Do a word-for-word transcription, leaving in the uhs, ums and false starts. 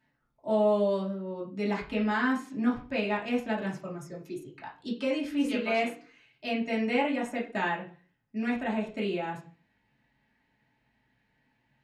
o de las que más nos pega es la transformación física. Y qué difícil cien por ciento. Es entender y aceptar nuestras estrías